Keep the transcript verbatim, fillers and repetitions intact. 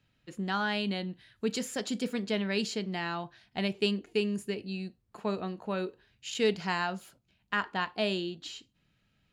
was nine, and we're just such a different generation now. And I think things that you quote unquote should have at that age